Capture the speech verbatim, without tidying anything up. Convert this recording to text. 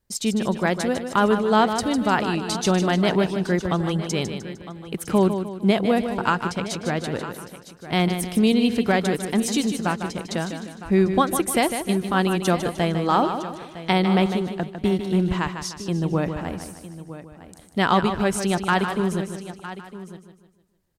student or graduate, I would love to invite you to join my networking group on LinkedIn. It's called Network for Architecture Graduates, and it's a community for graduates and students of architecture who want success in finding a job that they love and making a big impact in the workplace. Now, I'll be posting up articles of